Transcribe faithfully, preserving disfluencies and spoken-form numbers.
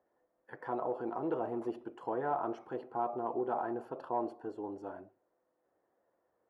Er kann auch in anderer Hinsicht Betreuer, Ansprechpartner oder eine Vertrauensperson sein.